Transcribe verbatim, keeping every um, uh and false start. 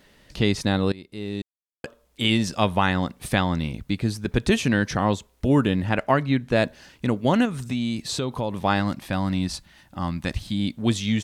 case, Natalie, is what is a violent felony? Because the petitioner, Charles Borden, had argued that, you know, one of the so-called violent felonies um, that he was used